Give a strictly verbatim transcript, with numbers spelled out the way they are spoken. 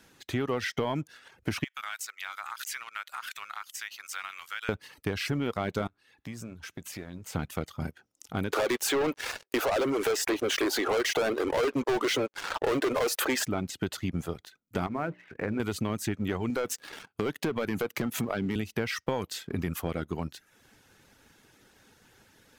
Theodor Storm beschrieb bereits im Jahre achtzehnhundertachtundachtzig in seiner Novelle »Der Schimmelreiter« diesen speziellen Zeitvertreib. Eine Tradition, die vor allem im westlichen Schleswig-Holstein, im Oldenburgischen und in Ostfriesland betrieben wird. Damals, Ende des neunzehnten Jahrhunderts, rückte bei den Wettkämpfen allmählich der Sport in den Vordergrund.